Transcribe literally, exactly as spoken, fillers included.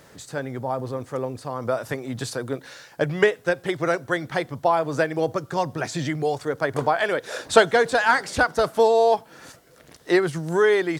Just turning your Bibles on for a long time, but I think you just admit that people don't bring paper Bibles anymore, but God blesses you more through a paper Bible. Anyway, so go to Acts chapter four. It was really